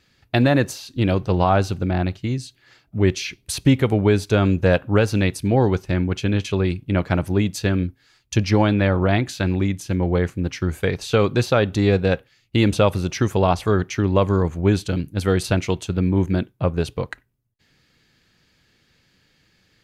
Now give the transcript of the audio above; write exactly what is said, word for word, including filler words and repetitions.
And then it's, you know, the lies of the Manichees, which speak of a wisdom that resonates more with him, which initially, you know, kind of leads him to join their ranks and leads him away from the true faith. So this idea that he himself is a true philosopher, a true lover of wisdom, is very central to the movement of this book.